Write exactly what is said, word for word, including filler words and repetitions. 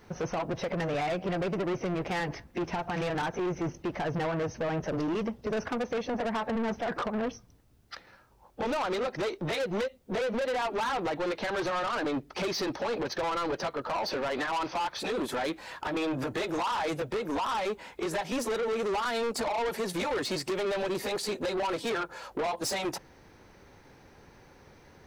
assault the chicken and the egg. You know, maybe the reason you can't be tough on neo-Nazis is because no one is willing to lead. Do those conversations ever happen in those dark corners? Well, no, I mean, look, they, they admit they admit it out loud, like when the cameras aren't on. I mean, case in point, what's going on with Tucker Carlson right now on Fox News, right? I mean, the big lie, the big lie is that he's literally lying to all of his viewers. He's giving them what he thinks he, they want to hear, while at the same time